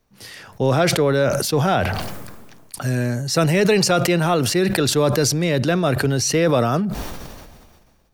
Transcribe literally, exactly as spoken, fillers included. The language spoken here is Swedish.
Och här står det så här. Sanhedrin satt i en halvcirkel så att dess medlemmar kunde se varann.